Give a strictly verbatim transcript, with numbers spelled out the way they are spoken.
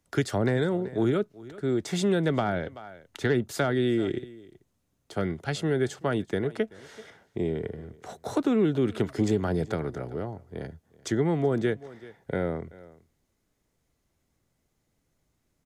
그 전에는 오히려 그 칠십 년대 말 제가 입사하기 전 팔십 년대 초반 이때는 이렇게 예, 포커들도 이렇게 굉장히 많이 했다 그러더라고요. 예. 지금은 뭐 이제 어,